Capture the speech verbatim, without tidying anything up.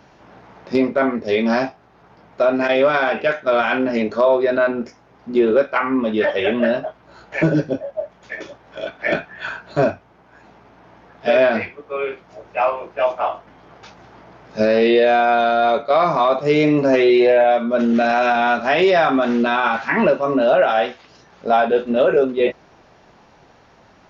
Thiên tâm thiện hả? Tên hay quá, chắc là anh hiền khô cho nên vừa có tâm mà vừa thiện nữa. À, thì uh, có họ Thiên thì uh, mình uh, thấy uh, mình uh, thắng được phân nửa rồi, là được nửa đường về